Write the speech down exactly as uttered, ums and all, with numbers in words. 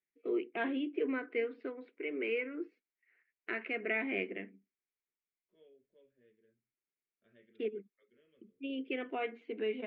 A Rita e o Matheus são os primeiros a quebrar a regra. Qual, qual regra? A regra Que, do programa? Do... sim, que não pode se beijar.